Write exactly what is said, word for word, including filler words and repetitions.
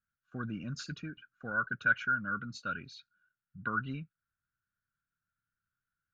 For the Institute for Architecture and Urban Studies, Berge